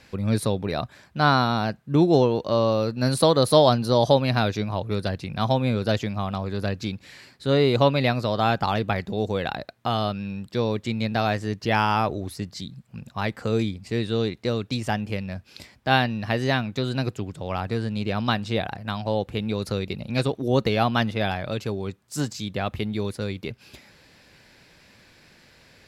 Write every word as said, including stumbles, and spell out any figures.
我一定会受不了。那如果呃能收的收完之后，后面还有讯号我就再进，然后后面有再讯号，那我就再进。所以后面两手大概打了一百多回来，嗯，就今天大概是加五十几，嗯，还可以。所以说就第三天了，但还是这样，就是那个主轴啦，就是你得要慢下来，然后偏右侧一点点。应该说我得要慢下来，而且我自己得要偏右侧一点。